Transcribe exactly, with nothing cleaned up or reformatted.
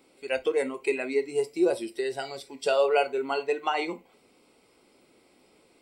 respiratoria, no que la vía digestiva. Si ustedes han escuchado hablar del mal del mayo,